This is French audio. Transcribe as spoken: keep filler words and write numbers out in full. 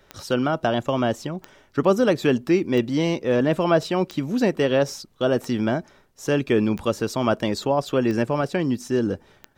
Seulement par information, je ne veux pas dire l'actualité, mais bien euh, l'information qui vous intéresse relativement, celle que nous processons matin et soir, soit les informations inutiles.